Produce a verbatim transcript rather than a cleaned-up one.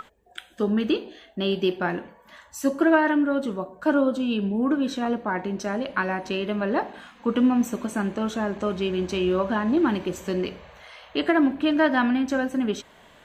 తొమ్మిది నెయ్యి దీపాలు. శుక్రవారం రోజు ఒక్కరోజు ఈ మూడు విషయాలు పాటించాలి. అలా చేయడం వల్ల కుటుంబం సుఖ సంతోషాలతో జీవించే యోగాన్ని మనకిస్తుంది. ఇక్కడ ముఖ్యంగా గమనించవలసిన విషయం